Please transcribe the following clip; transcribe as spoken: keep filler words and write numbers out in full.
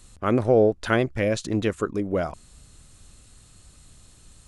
On the whole, time passed indifferently well.